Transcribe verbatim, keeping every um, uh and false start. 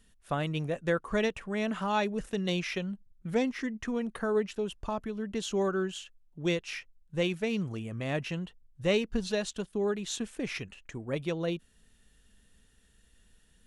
finding that their credit ran high with the nation, ventured to encourage those popular disorders, which, they vainly imagined, they possessed authority sufficient to regulate.